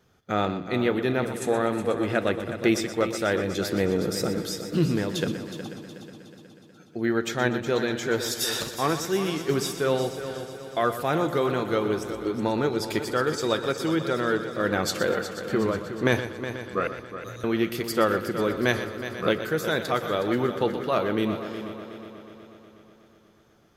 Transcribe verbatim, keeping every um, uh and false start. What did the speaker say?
Um, and yeah, we didn't have a forum, but we had like a basic website and just mainly the signups, MailChimp. We were trying to build interest. Honestly, it was still, our final go, no go was the moment was Kickstarter. So like, let's say we'd done our, our announced trailer. People were like, meh. Right. And we did Kickstarter. People were like, meh. Like Chris and I talked about, we would have pulled the plug. I mean,